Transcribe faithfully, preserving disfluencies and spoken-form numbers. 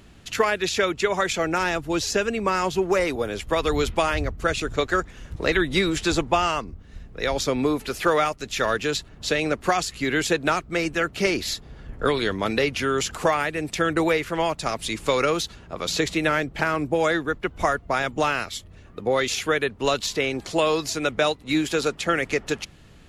Tried to show Johar Tsarnaev was seventy miles away when his brother was buying a pressure cooker, later used as a bomb. They also moved to throw out the charges, saying the prosecutors had not made their case. Earlier Monday, jurors cried and turned away from autopsy photos of a sixty-nine pound boy ripped apart by a blast. The boy's shredded, blood-stained clothes and the belt used as a tourniquet to